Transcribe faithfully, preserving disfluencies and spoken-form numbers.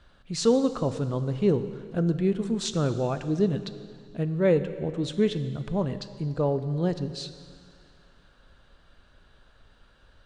He saw the coffin on the hill and the beautiful Snow White within it, and read what was written upon it in golden letters.